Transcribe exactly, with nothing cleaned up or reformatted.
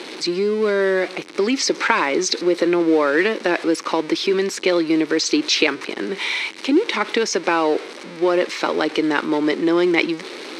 You were, I believe, surprised with an award that was called the Human Scale University Champion. Can you talk to us about what it felt like in that moment, knowing that you've